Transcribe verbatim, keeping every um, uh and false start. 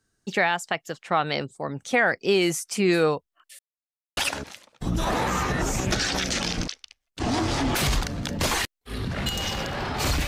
major aspects of trauma-informed care is to